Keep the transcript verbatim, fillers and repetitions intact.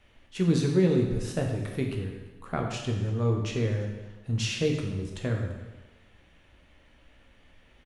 She was a really pathetic figure, crouched in her low chair and shaken with terror.